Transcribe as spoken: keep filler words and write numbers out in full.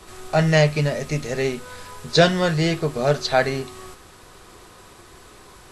अन्याय किन यति धेरै? जन्म लिएको घर छाडी